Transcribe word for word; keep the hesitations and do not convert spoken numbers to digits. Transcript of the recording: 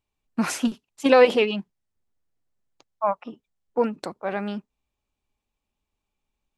No, sí, sí lo dije bien. Okey, punto para mí.